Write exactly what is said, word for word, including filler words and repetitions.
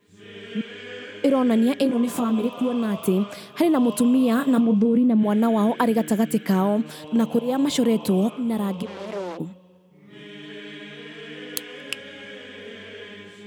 Ironania ino ni family kuona ati hari na mutumia na muthuri na mwana wao ari gatagati kao na kuria macoretwo na rangi